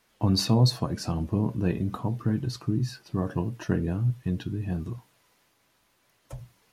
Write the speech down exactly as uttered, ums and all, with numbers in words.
On saws, for example, they incorporate a squeeze throttle trigger into the handle.